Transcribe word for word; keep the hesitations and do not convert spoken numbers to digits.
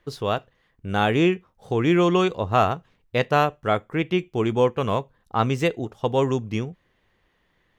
নাৰীৰ শৰীৰলৈ অহা এটা প্ৰাকৃতিক পৰিৱৰ্তনক আমি যে উৎসৱৰ ৰূপ দিওঁ